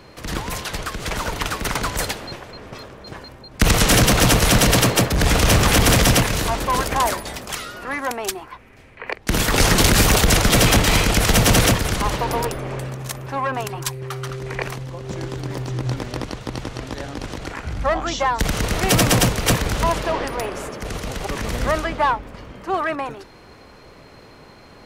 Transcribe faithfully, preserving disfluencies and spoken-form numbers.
Hostile retired. Three remaining. Hostile deleted. Two remaining. Friendly down. Three remaining. Hostile erased. Friendly down. Two remaining.